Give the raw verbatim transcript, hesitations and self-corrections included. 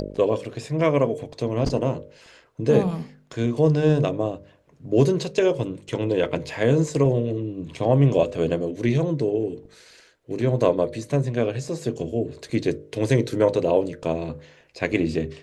너가 그렇게 생각을 하고 걱정을 하잖아. 근데 응, 그거는 아마 모든 첫째가 건- 겪는 약간 자연스러운 경험인 것 같아. 왜냐면 우리 형도 우리 형도 아마 비슷한 생각을 했었을 거고, 특히 이제 동생이 두 명 더 나오니까 자기를 이제